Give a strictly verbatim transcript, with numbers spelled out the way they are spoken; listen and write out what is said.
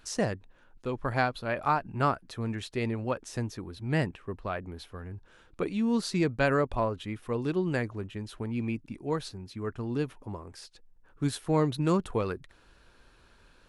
said, though perhaps I ought not to understand in what sense it was meant," replied Miss Vernon. "But you will see a better apology for a little negligence when you meet the Orsons you are to live amongst, whose forms no toilet